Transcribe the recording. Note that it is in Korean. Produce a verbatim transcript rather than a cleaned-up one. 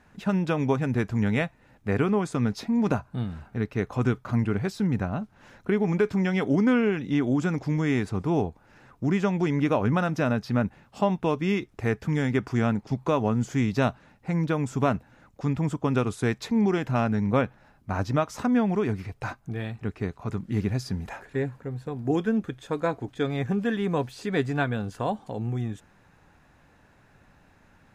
현 정부, 현 대통령의 내려놓을 수 없는 책무다. 음. 이렇게 거듭 강조를 했습니다. 그리고 문 대통령이 오늘 이 오전 국무회의에서도 우리 정부 임기가 얼마 남지 않았지만 헌법이 대통령에게 부여한 국가 원수이자 행정수반, 군통수권자로서의 책무를 다하는 걸 마지막 사명으로 여기겠다. 네. 이렇게 거듭 얘기를 했습니다. 그래요. 그러면서 모든 부처가 국정에 흔들림 없이 매진하면서 업무 인수